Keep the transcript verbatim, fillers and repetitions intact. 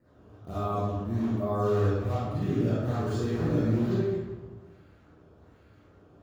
Um, we are happy to have conversation and music.